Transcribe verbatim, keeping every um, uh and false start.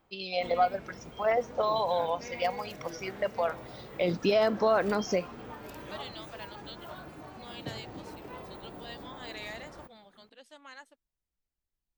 y elevado el presupuesto o sería muy imposible por el tiempo, no sé. Bueno, no, para nosotros no hay nada imposible. Nosotros podemos agregar eso, como son tres semanas, se